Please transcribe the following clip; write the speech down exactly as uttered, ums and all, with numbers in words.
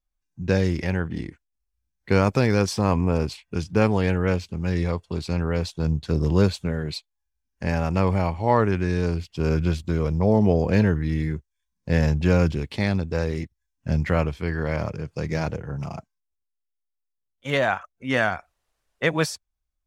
day interview. Cause I think that's something that's, that's definitely interesting to me. Hopefully it's interesting to the listeners. And I know how hard it is to just do a normal interview and judge a candidate and try to figure out if they got it or not. Yeah. Yeah. It was,